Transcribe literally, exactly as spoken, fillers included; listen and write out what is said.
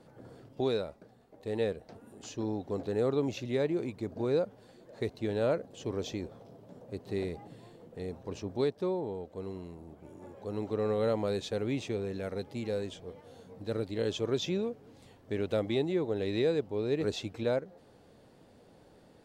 pueda tener su contenedor domiciliario y que pueda gestionar sus residuos. Este, eh, por supuesto, con un, con un cronograma de servicio de la retira de, esos, de retirar esos residuos, pero también digo con la idea de poder reciclar